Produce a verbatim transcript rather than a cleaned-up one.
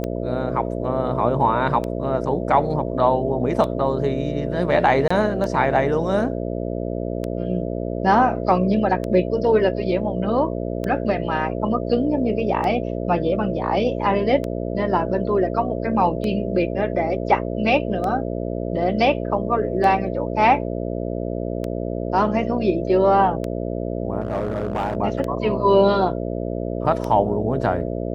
uh, học uh, hội họa, học uh, thủ công, học đồ mỹ thuật đồ thì nó vẽ đầy đó, nó xài đầy luôn á. Ừ. Đó, còn nhưng mà đặc biệt của tôi là tôi vẽ màu nước rất mềm mại, không có cứng giống như cái giải mà vẽ bằng giải acrylic, nên là bên tôi lại có một cái màu chuyên biệt đó để chặt nét nữa, để nét không có loang ở chỗ khác. Đó, thấy thú vị chưa? Mà rồi rồi bà bà thích chưa? Hết hồn luôn á trời.